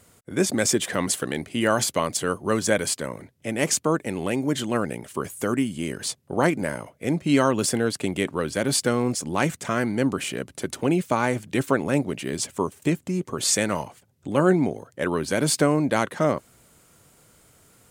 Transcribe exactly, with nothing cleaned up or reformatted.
This message comes from N P R sponsor Rosetta Stone, an expert in language learning for thirty years. Right now, N P R listeners can get Rosetta Stone's lifetime membership to twenty-five different languages for fifty percent off. Learn more at rosetta stone dot com.